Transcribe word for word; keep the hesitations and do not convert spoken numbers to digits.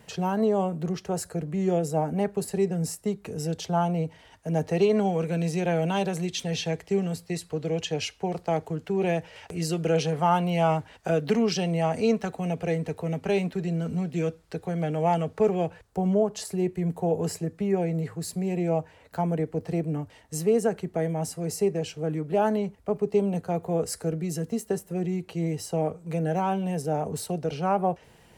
Članijo društva skrbijo za neposreden stik z člani na terenu, organizirajo najrazličnejše aktivnosti z področja športa, kulture, izobraževanja, druženja in tako naprej in tako naprej in tudi nudijo tako imenovano prvo pomoč slepim, ko oslepijo in jih usmerijo, kamor je potrebno. Zveza, ki pa ima svoj sedež v Ljubljani, pa potem nekako skrbi za tiste stvari, ki so generalne za vso državo.